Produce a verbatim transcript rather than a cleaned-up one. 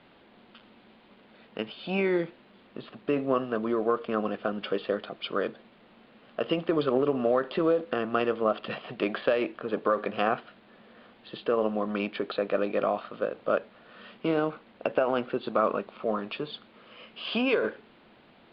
And here is the big one that we were working on when I found the Triceratops rib. I think there was a little more to it, and I might have left it at the dig site because it broke in half. There's just a little more matrix I gotta get off of it, but, you know, at that length it's about like four inches. Here